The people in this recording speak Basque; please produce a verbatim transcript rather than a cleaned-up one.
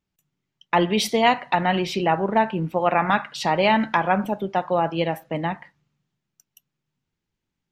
Albisteak, analisi laburrak, infogramak, sarean arrantzatutako adierazpenak...